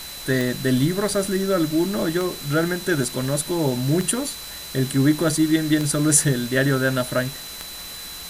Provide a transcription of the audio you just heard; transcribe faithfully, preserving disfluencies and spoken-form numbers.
de, de libros has leído alguno? Yo realmente desconozco muchos. El que ubico así bien bien solo es el diario de Ana Frank.